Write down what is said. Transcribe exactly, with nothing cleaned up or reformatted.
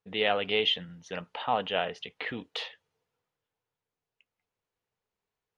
the allegations and apologized to Coote.